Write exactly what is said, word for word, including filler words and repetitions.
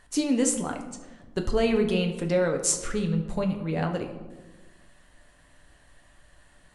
Seen in this light, the play regained for Darrow its supreme and poignant reality.